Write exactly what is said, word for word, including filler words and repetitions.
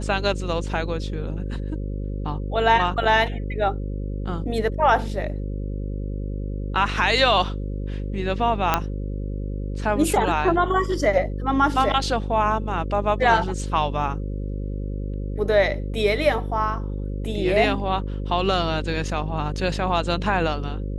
三个字都猜过去了。好，我来，我来，你这个，嗯，米的爸爸是谁？啊，还有米的爸爸，猜不出来。他妈妈是谁？他妈妈是谁？妈妈是花嘛？爸爸不能是草吧？不对，蝶恋花。蝶恋花，好冷啊！这个笑话，这个笑话真太冷了。